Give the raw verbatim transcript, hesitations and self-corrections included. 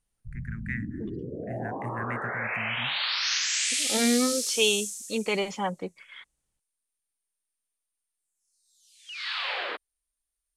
que creo que es la, es la meta para todos, ¿no? Mm, sí, interesante.